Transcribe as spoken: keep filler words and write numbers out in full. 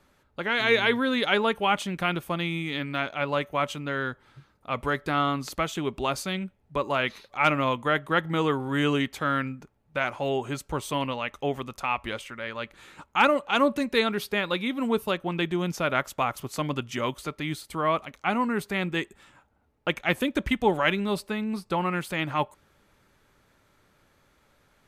Like I, mm. I, I really I like watching Kind of Funny, and I, I like watching their uh, breakdowns, especially with Blessing. But like I don't know, Greg Greg Miller really turned that whole his persona like over the top yesterday. Like I don't I don't think they understand. Like even with like when they do Inside Xbox with some of the jokes that they used to throw out, like I don't understand they. Like I think the people writing those things don't understand how